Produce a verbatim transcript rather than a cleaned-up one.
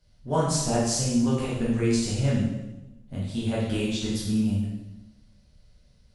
Once that same look had been raised to him, and he had gauged its meaning.